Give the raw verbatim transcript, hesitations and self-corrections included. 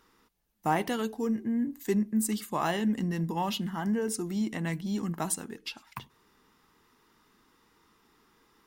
Weitere Kunden finden sich vor allem in den Branchen Handel sowie Energie- und Wasserwirtschaft.